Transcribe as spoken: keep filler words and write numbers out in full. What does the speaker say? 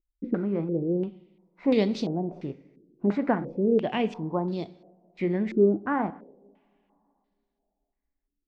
是什么原因？是人品问题，还是感情里的爱情观念？只能说爱